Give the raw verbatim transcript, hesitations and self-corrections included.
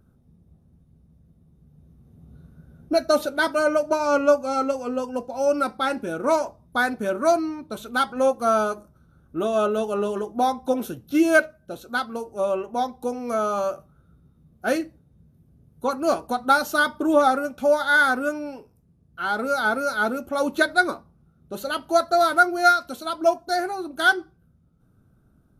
Nó tao sẽ đáp lúc bò lúc lúc lúc lúc ôn là pan phải rộ pan phải run tao sẽ đáp lúc lúc lúc lúc lúc bong cung sẽ chiết tao sẽ đáp lúc lúc bong cung ấy còn nữa còn đa sa prua rương thua à rương à rương à rương à rương plau chất đó mà tao sẽ đáp quạt tao à đang về tao sẽ đáp lúc thế nó tầm can